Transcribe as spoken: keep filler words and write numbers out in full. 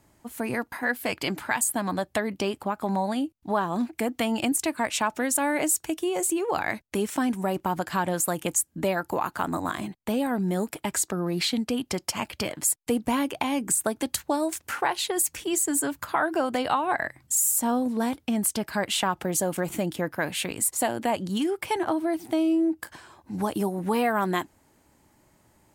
For your perfect impress-them-on-the-third-date guacamole? Well, good thing Instacart shoppers are as picky as you are. They find ripe avocados like it's their guac on the line. They are milk expiration date detectives. They bag eggs like the twelve precious pieces of cargo they are. So let Instacart shoppers overthink your groceries so that you can overthink what you'll wear on that